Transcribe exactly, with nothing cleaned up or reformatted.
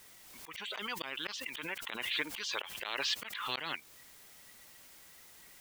بہٕ چھُس اَمہِ وایرلیس اِنٹرنیٹ کنیکشن کِس رفتارس پٮ۪ٹھ حٲران۔